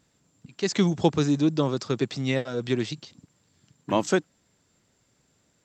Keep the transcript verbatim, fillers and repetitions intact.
Qu'est-ce que vous proposez d'autre dans votre pépinière euh, biologique ? Bah, en fait,